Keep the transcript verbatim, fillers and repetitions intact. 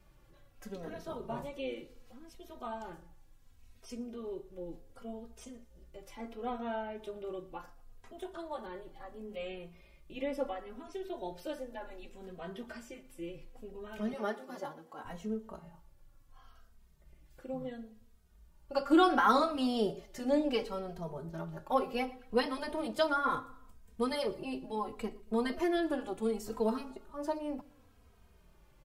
그래서 어. 만약에 황심소가 지금도 뭐 그렇진 잘 돌아갈 정도로 막 풍족한 건 아니, 아닌데 이래서 만약 황심소가 없어진다면 이분은 만족하실지 궁금하네요. 전혀 만족하지 않을 거예요. 아쉬울 거예요. 그러면 그러니까 그런 마음이 드는 게 저는 더 먼저라고 생각해요. 어 이게 왜 너네 돈 있잖아. 너네 이 뭐 이렇게 너네 패널들도 돈 있을 거고 황, 황사님